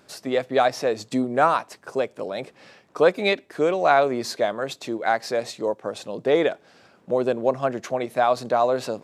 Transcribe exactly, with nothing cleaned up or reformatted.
So the F B I says do not click the link. Clicking it could allow these scammers to access your personal data. More than one hundred twenty thousand dollars of